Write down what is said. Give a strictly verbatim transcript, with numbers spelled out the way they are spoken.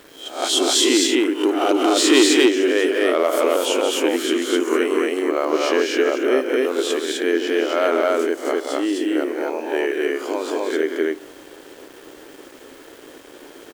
associé plutôt associé à la Fondation Félix Houphouët-Boigny, la recherche et la paix, dont le secrétaire général fait partie également des grands intellectuels.